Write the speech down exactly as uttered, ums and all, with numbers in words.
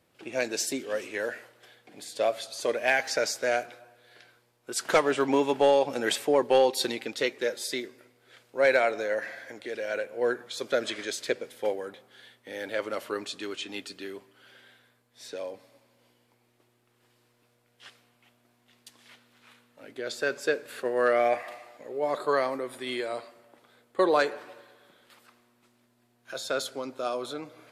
behind the seat right here and stuff. So to access that, this cover's removable and there's four bolts, and you can take that seat right out of there and get at it. Or sometimes you can just tip it forward and have enough room to do what you need to do. So I guess that's it for uh, our walk around of the uh, Protolite S S one thousand.